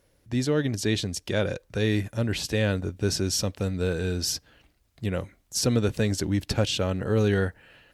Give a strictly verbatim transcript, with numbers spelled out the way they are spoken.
these organizations get it. They understand that this is something that is, you know, some of the things that we've touched on earlier